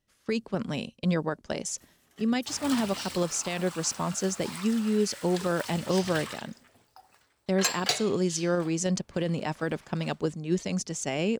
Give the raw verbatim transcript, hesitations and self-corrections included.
frequently in your workplace, you might just want to have a couple of standard responses that you use over and over again. There is absolutely zero reason to put in the effort of coming up with new things to say